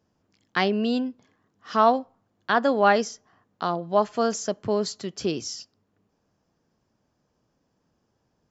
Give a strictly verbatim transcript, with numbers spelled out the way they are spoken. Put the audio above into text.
I mean how otherwise are waffles supposed to taste